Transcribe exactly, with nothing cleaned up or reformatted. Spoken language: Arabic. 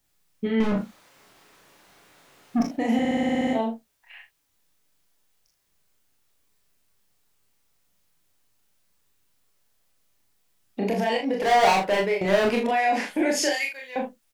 امم. انت فعلا بتروق على التعبان، يعني انا بجيب ميه وارش عليه كل يوم.